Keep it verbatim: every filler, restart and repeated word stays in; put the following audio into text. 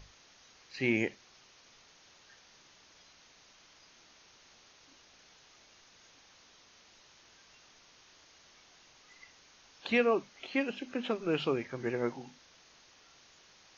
Sí, quiero, quiero, estoy pensando en eso de cambiar en algún